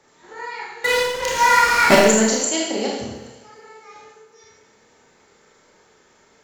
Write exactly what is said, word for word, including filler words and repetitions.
Это значит всем привет.